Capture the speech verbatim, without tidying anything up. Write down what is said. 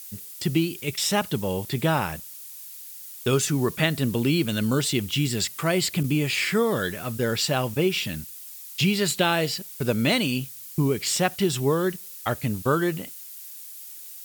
to be acceptable to God. Those who repent and believe in the mercy of Jesus Christ can be assured of their salvation. Jesus dies for the many who accept his word, are converted,